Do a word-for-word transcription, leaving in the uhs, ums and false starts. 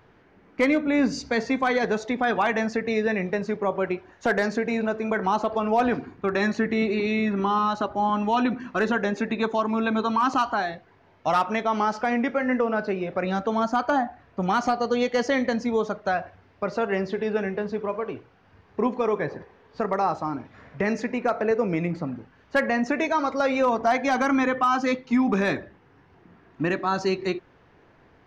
Can you please specify or justify why density is an intensive property? Sir, density is nothing but mass upon volume. So density is mass upon volume. अरे sir density के फॉर्मूले में तो मास आता है और आपने कहा मास का इंडिपेंडेंट होना चाहिए, पर यहाँ तो मास आता है, तो मास आता तो ये कैसे इंटेंसिव हो सकता है? पर sir density is an intensive property, prove करो कैसे? सर बड़ा आसान है, डेंसिटी का पहले तो मीनिंग समझो। सर डेंसिटी का मतलब ये होता है कि अगर मेरे पास एक क्यूब है, मेरे पास एक एक